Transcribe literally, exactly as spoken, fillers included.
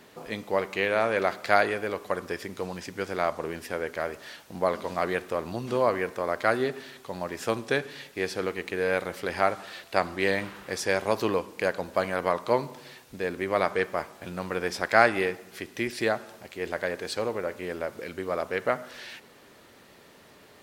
en cualquiera de las calles de los cuarenta y cinco municipios de la provincia de Cádiz. Un balcón abierto al mundo, abierto a la calle, con horizonte, y eso es lo que quiere reflejar también ese rótulo que acompaña el balcón del Viva la Pepa, el nombre de esa calle ficticia. Aquí es la calle Tesoro, pero aquí es la, el Viva la Pepa.